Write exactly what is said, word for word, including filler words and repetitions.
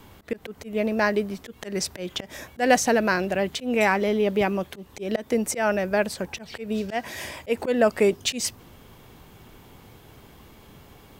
più tutti gli animali di tutte le specie, dalla salamandra al cinghiale li abbiamo tutti, e l'attenzione verso ciò che vive è quello che ci